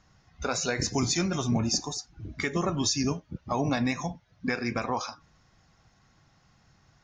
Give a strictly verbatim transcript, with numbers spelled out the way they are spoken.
Tras la expulsión de los moriscos quedó reducido a un anejo de Ribarroja.